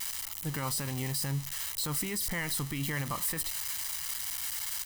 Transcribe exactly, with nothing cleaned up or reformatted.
the girl said in unison. Sophia's parents will be here in about fifteen...